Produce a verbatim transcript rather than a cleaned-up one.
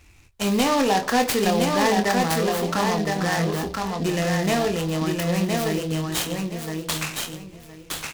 Eneo la kati la Uganda maarufu kama Buganda ndilo eneo lenye watu wengi zaidi nchini.